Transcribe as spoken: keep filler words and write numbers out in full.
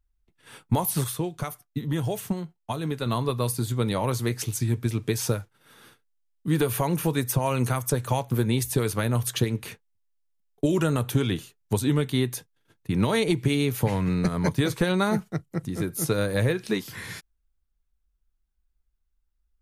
Macht es doch so, kauft, wir hoffen alle miteinander, dass das über den Jahreswechsel sich ein bisschen besser wieder fangt vor die Zahlen, kauft euch Karten für nächstes Jahr als Weihnachtsgeschenk. Oder natürlich, was immer geht, die neue E P von äh, Matthias Kellner, die ist jetzt äh, erhältlich.